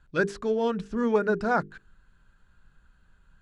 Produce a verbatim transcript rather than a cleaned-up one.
Let's go on through and attack.